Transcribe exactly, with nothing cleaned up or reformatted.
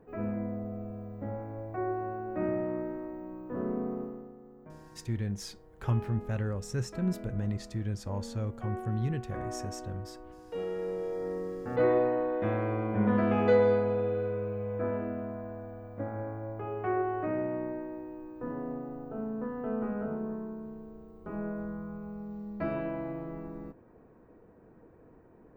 Students come from federal systems, but many students also come from unitary systems.